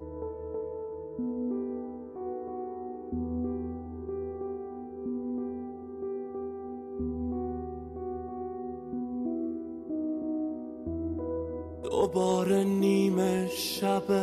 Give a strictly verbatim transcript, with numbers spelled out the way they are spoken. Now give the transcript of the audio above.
دوباره نیمه شب